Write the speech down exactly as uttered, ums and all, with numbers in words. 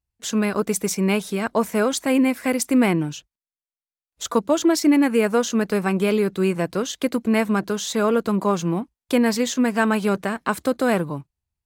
πιστέψουμε ότι στη συνέχεια ο Θεός θα είναι ευχαριστημένος. Σκοπός μας είναι να διαδώσουμε το Ευαγγέλιο του ύδατος και του πνεύματος σε όλο τον κόσμο και να ζήσουμε γάμα γιώτα αυτό το έργο.